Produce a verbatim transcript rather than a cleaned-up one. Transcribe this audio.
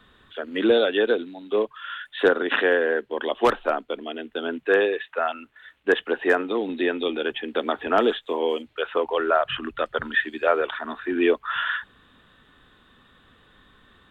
O sea, en Miller ayer el mundo se rige por la fuerza, permanentemente están despreciando, hundiendo el derecho internacional. Esto empezó con la absoluta permisividad del genocidio